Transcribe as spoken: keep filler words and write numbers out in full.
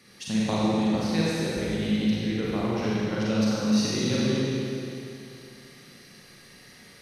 что непогодные последствия применения этих видов оружия для гражданского населения были